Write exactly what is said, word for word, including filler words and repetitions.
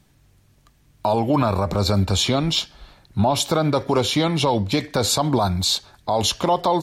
Algunes representacions mostren decoracions a objectes semblants als cròtals